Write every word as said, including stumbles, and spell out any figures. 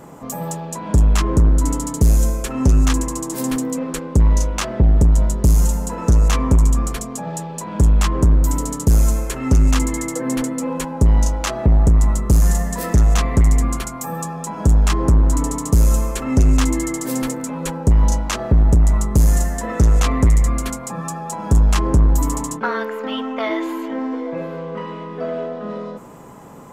Ox made this.